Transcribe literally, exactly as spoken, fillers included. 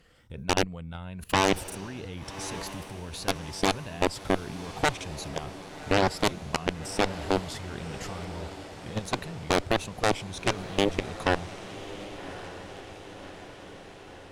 at nine one nine, five three eight, six four seven seven to ask her your questions about real estate and buying and selling homes here in the Triangle. And it's okay. You got a personal question, just give Angie a call.